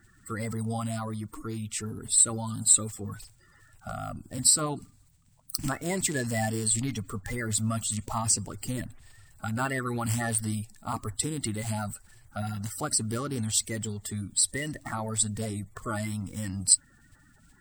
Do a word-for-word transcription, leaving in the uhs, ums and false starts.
for every one hour you preach, or so on and so forth. Um, and so my answer to that is you need to prepare as much as you possibly can. Uh, not everyone has the opportunity to have uh, the flexibility in their schedule to spend hours a day praying and